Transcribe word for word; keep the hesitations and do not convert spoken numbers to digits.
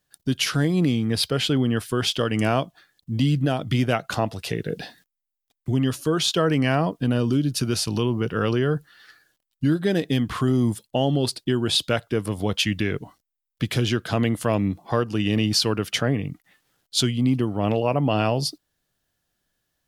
the training, especially when you're first starting out, need not be that complicated. When you're first starting out, and I alluded to this a little bit earlier, you're going to improve almost irrespective of what you do because you're coming from hardly any sort of training. So you need to run a lot of miles.